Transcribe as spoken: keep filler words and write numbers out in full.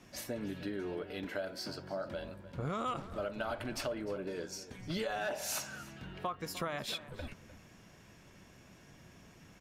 thing to do in Travis's apartment, but I'm not going to tell you what it is. Yes! Fuck this trash.